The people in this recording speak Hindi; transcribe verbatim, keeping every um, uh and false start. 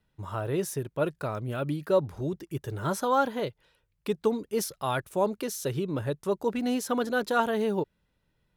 तुम्हारे सिर पर कामयाबी का भूत इतना सवार है कि तुम इस आर्ट फ़ॉर्म के सही महत्व को भी नहीं समझना चाह रहे हो।